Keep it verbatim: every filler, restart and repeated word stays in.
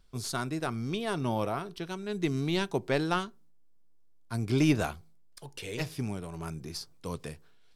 ο Σάντι ήταν μία ώρα και έκαναν τη μία κοπέλα Αγγλίδα. Okay. Έθιμο το όνομα της τότε.